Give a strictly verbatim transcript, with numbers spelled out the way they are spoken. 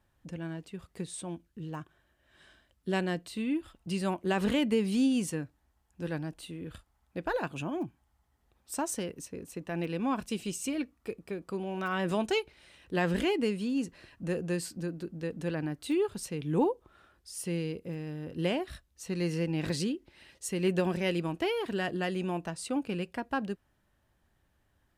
de la nature que sont là. La nature, disons, la vraie devise de la nature n'est pas l'argent. Ça, c'est, c'est, c'est un élément artificiel que, que, qu'on a inventé. La vraie devise de, de, de, de, de la nature, c'est l'eau, c'est euh, l'air, c'est les énergies, c'est les denrées alimentaires, la, l'alimentation qu'elle est capable de